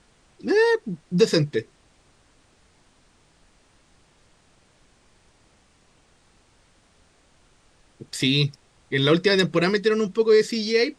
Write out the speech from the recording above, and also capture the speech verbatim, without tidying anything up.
Eh, decente. Sí. En la última temporada metieron un poco de C G I,